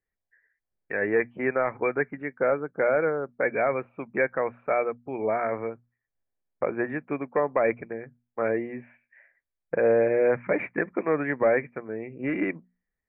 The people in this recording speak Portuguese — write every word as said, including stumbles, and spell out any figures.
E aí aqui na rua daqui de casa, cara, pegava, subia a calçada, pulava, fazia de tudo com a bike, né? Mas é, faz tempo que eu não ando de bike também. E